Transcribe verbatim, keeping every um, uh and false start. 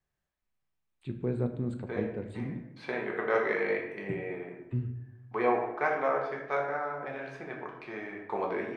Si puedes darte una Sí, escapadita al cine. sí, yo creo que eh, voy a buscarla a ver si está acá en el cine, porque como te dije,